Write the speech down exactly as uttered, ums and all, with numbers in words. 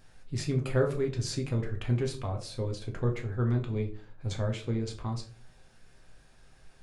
He seemed carefully to seek out her tender spots so as to torture her mentally as harshly as possible.